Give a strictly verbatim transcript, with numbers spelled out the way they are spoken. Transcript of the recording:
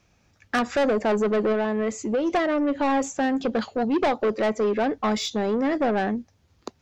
افراد تازه به دوران رسیده‌ای در آمریکا هستند که به خوبی با قدرت ایران آشنایی ندارند.